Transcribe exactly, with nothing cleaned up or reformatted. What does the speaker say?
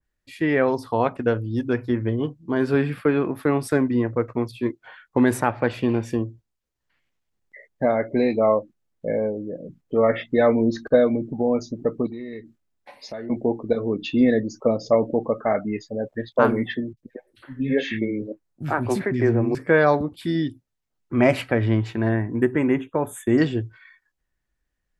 É os rock da vida que vem, mas hoje foi, foi um sambinha para começar a faxina assim. Ah, que legal. É, eu acho que a música é muito bom assim para poder sair um pouco da rotina, descansar um pouco a cabeça, né? Ah, Principalmente no dia cheio, né? ah, Com com certeza, certeza. A música é algo que mexe com a gente, né? Independente qual seja.